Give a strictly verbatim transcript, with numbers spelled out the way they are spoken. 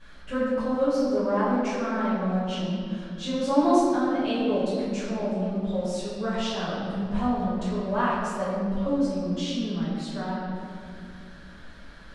Toward the close of the rather trying luncheon, she was almost unable to control the impulse to rush out and compel him to relax that imposing chin-like strap.